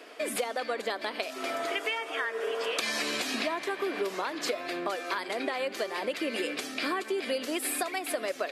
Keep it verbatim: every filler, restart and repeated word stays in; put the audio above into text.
ज्यादा बढ़ जाता है। कृपया ध्यान दीजिए। यात्रा को रोमांचक और आनंददायक बनाने के लिए भारतीय रेलवे समय समय पर